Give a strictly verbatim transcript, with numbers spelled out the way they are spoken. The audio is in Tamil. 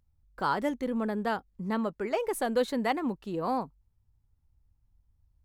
காதல் திருமணம் தான், நம்ம பிள்ளைங்க சந்தோஷம் தான முக்கியம்.